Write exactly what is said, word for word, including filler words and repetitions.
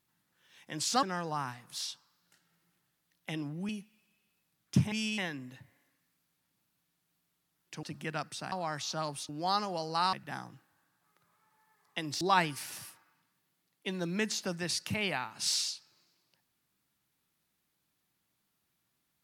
And some in our lives, and we tend to, to get upside down ourselves, want to allow it down. And life, in the midst of this chaos,